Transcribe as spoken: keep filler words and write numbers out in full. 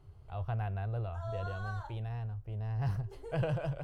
เอาขนาดนั้นแล้วเหรอเดี๋ยวเดี๋ยวมึงปีหน้าเนาะปีหน้า